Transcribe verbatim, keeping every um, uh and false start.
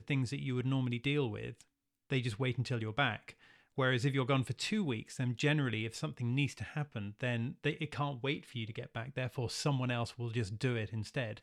things that you would normally deal with, they just wait until you're back. Whereas if you're gone for two weeks, then generally if something needs to happen, then they, it can't wait for you to get back. Therefore, someone else will just do it instead.